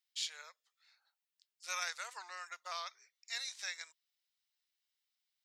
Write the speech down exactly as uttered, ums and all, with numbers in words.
ship that I've ever learned about anything in